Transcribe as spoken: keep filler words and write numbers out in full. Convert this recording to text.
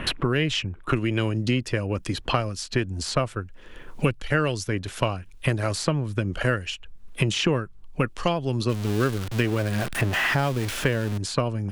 expiration, could we know in detail what these pilots did and suffered, what perils they defied, and how some of them perished. In short, what problems of the river they went at and how they fared in solving them.